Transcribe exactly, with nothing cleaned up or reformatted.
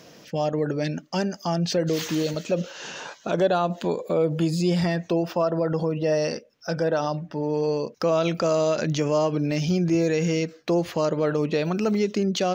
Forward when unanswered होती है, मतलब अगर आप बिज़ी हैं तो फॉरवर्ड हो जाए, अगर आप कॉल का जवाब नहीं दे रहे तो फॉरवर्ड हो जाए। मतलब ये तीन चार